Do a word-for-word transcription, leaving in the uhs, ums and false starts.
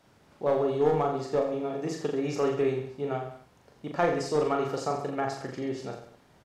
well, where your money's going, you know, this could easily be, you know, you pay this sort of money for something mass produced.